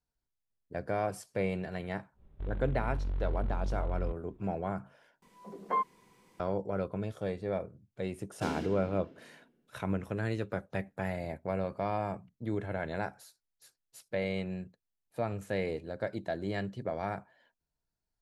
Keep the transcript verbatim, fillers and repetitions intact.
แล้วก็สเปนอะไรเงี้ยแล้วก็ดัชแต่ว่าดัชอะวาโลรู้มองว่าแล้ววาโลก็ไม่เคยใช่แบบไปศึกษาด้วยเพราะแบบคำมันค่อนข้างที่จะแปลกๆวาโลก็อยู่แถวๆเนี้ยแหละสสเปนฝรั่งเศสแล้วก็อิตาเลียนที่แบบว่า